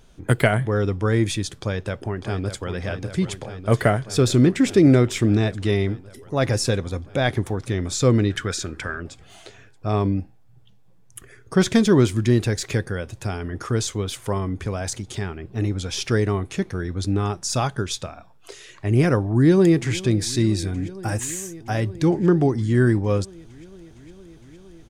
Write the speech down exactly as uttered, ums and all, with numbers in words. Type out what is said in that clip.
Okay. Where the Braves used to play at that point in time. That's where they had the Peach Bowl. Okay. So some interesting notes from that game. Like I said, it was a back and forth game with so many twists and turns. Um, Chris Kinzer was Virginia Tech's kicker at the time, and Chris was from Pulaski County, and he was a straight-on kicker. He was not soccer style. And he had a really interesting season. I th- I don't remember what year he was.